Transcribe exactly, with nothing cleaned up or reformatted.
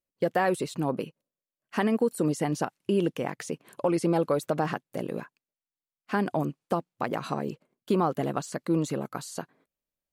ja täysi snobi. Hänen kutsumisensa ilkeäksi olisi melkoista vähättelyä. Hän on tappajahai kimaltelevassa kynsilakassa,